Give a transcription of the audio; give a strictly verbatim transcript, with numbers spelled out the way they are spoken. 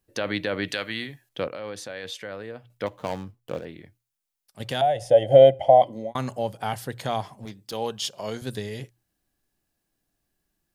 w w w dot o s a australia dot com dot a u. Okay, so you've heard part one of Africa with Dodge over there.